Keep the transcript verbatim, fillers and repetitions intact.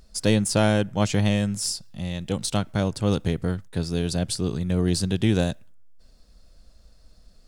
Stay inside, wash your hands, and don't stockpile toilet paper, because there's absolutely no reason to do that.